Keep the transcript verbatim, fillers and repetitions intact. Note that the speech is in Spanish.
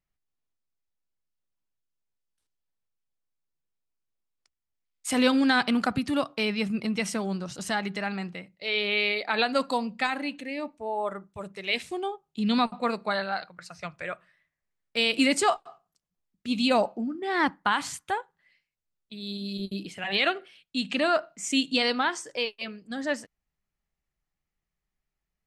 Salió en, una, en un capítulo eh, diez- en diez segundos, o sea, literalmente. Eh, hablando con Carrie, creo, por, por teléfono, y no me acuerdo cuál era la conversación, pero... eh, y de hecho, pidió una pasta y, y se la dieron, y creo, sí, y además, eh, no sé,